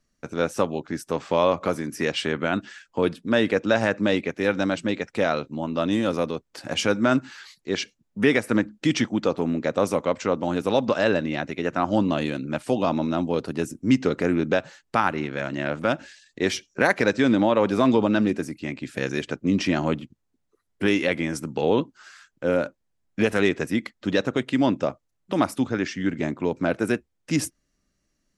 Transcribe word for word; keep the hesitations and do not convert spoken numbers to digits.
illetve Szabó Krisztoffal a Kazinci esében, hogy melyiket lehet, melyiket érdemes, melyiket kell mondani az adott esetben, és végeztem egy kicsi kutatómunkát azzal kapcsolatban, hogy ez a labda elleni játék egyáltalán honnan jön, mert fogalmam nem volt, hogy ez mitől került be pár éve a nyelvbe, és rá kellett jönnöm arra, hogy az angolban nem létezik ilyen kifejezés, tehát nincs ilyen, hogy play against the ball, uh, illetve létezik. Tudjátok, hogy ki mondta? Thomas Tuchel és Jürgen Klopp, mert ez egy tiszt